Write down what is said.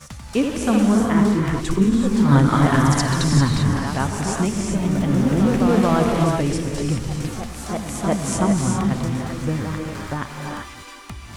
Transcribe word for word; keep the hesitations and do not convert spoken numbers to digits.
If someone acted between the time I asked Matt about the snake film and when we arrived in the basement together, that someone had very bad.